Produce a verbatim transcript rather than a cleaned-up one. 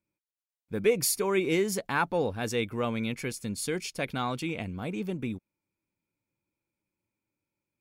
The big story is Apple has a growing interest in search technology and might even be